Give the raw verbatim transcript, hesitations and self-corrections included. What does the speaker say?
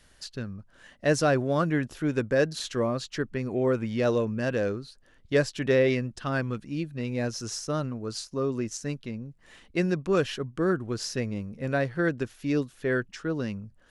As I wandered through the bedstraws, tripping o'er the yellow meadows, yesterday in time of evening, as the sun was slowly sinking, in the bush a bird was singing, and I heard the field fare trilling.